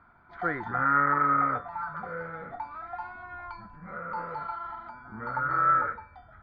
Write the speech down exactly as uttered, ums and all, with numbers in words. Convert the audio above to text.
Freeze.